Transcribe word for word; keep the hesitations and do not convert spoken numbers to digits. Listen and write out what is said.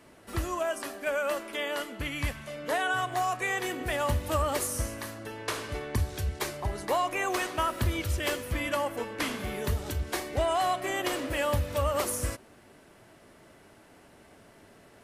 Blue as a girl can be. Then I'm walking in Memphis. I was walking with my feet ten feet off a Beale. Walking in Memphis.